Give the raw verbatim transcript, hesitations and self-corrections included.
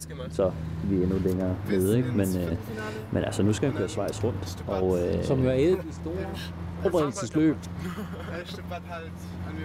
Så vi er endnu længere nede, ikke? Men, øh, men altså, nu skal han køre Schweiz rundt. Og, øh, som jo er et af de store oprindselsesløb.